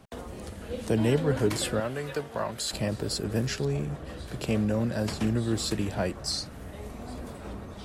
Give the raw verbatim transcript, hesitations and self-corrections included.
The neighborhood surrounding the Bronx campus eventually became known as University Heights.